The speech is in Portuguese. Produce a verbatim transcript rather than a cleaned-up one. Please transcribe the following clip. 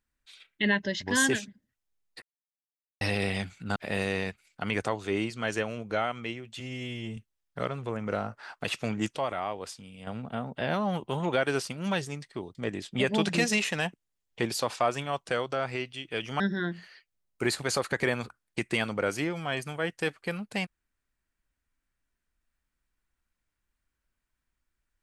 É na Você, Toscana? é, não, é, amiga, talvez, mas é um lugar meio de, agora eu não vou lembrar, mas tipo um litoral, assim, é um, é um, é um- uns lugares assim, um mais lindo que o outro, beleza. E Eu é vou tudo que ver. existe, né? Eles só fazem hotel da rede, é de uma, Aham. por isso que o pessoal fica querendo que tenha no Brasil, mas não vai ter porque não tem.